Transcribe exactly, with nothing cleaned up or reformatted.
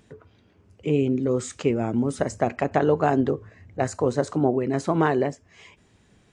en los que vamos a estar catalogando las cosas como buenas o malas.